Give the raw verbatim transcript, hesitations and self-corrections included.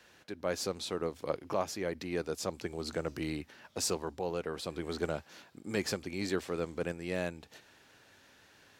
by some sort of uh, glossy idea that something was going to be a silver bullet or something was going to make something easier for them. But in the end,